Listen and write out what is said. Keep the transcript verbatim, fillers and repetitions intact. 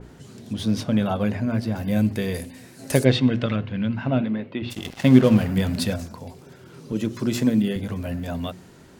무슨 선인 악을 행하지 아니한 때에 택하심을 따라 되는 하나님의 뜻이 행위로 말미암지 않고 오직 부르시는 이에게로 말미암아